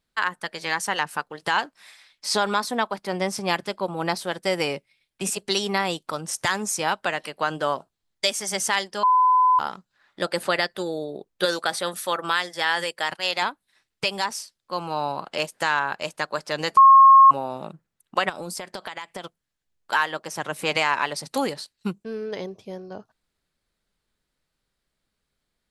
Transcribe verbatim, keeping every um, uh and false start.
hasta que llegas a la facultad son más una cuestión de enseñarte como una suerte de disciplina y constancia para que cuando des ese salto a lo que fuera tu, tu educación formal ya de carrera, tengas como esta, esta cuestión de como, bueno, un cierto carácter a lo que se refiere a, a los estudios. Mm, entiendo.